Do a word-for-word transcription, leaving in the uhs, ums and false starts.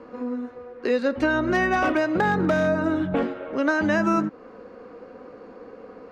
There's a time that I remember when I never